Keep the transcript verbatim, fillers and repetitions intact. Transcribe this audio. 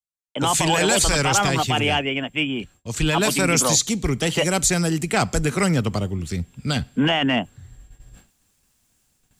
Ενώ ο φιλελεύθερος τα έχει πάρει άδεια για να φύγει. Ο φιλελεύθερος της Κύπρου τα έχει και... γράψει αναλυτικά. Πέντε χρόνια το παρακολουθεί. Ναι, ναι. ναι.